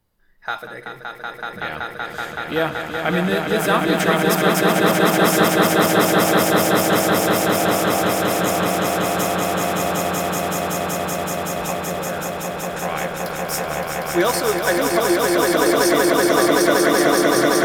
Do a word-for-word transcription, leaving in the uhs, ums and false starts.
Half a decade. Half, half, half, half, yeah. half, half, half, half, yeah. yeah. I mean, the, the zombie trend is... We also... I know...